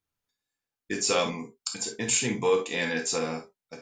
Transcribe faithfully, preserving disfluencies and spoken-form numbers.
It's um it's an interesting book, and it's a, a